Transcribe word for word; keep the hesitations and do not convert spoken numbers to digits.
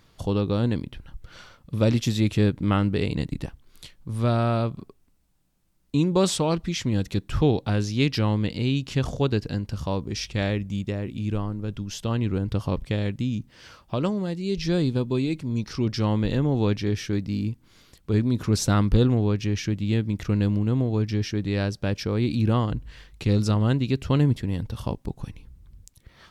خودآگاه نمیدونم، ولی چیزیه که من به عینه دیدم. و این با سوال پیش میاد که تو از یه جامعه‌ای که خودت انتخابش کردی در ایران و دوستانی رو انتخاب کردی، حالا اومدی یه جایی و با یک میکرو جامعه مواجه شدی، با یک میکرو سمپل مواجه شدی، یه میکرو نمونه مواجه شدی از بچه‌های ایران که الزاماً دیگه تو نمیتونی انتخاب بکنی.